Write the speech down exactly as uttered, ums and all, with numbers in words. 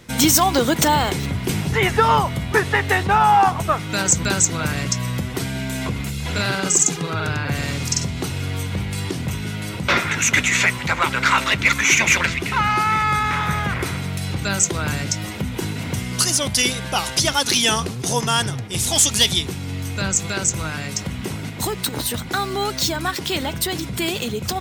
dix ans de retard. dix ans? Mais c'est énorme! Buzz Buzzword. Buzzword. Tout ce que tu fais peut avoir de graves répercussions sur le futur. Ah! Buzzword. Présenté par Pierre-Adrien, Romane et François-Xavier. Buzz Buzzword. Retour sur un mot qui a marqué l'actualité et les tendances.